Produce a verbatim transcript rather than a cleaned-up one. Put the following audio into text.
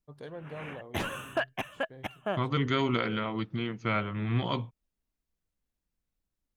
هو تقريبا جولة أو اتنين، مش فاكر. فاضل جولة أو اتنين فعلا، والنقط